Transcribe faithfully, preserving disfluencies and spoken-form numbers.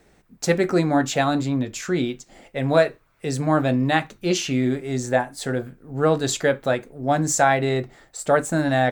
typically more challenging to treat. And what is more of a neck issue is that sort of real descript, like one-sided, starts in the neck,